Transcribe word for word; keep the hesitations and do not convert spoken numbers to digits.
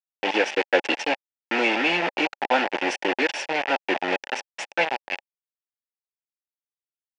Если хотите, мы имеем их в английской версии на предмет распространения.